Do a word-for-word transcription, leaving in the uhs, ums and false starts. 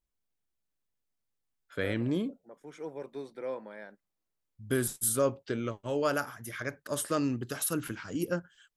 فاهم فاهمني؟ قصدك، ما فيهوش اوفر دوز دراما يعني. بالظبط، اللي هو لا، دي حاجات اصلا بتحصل في الحقيقة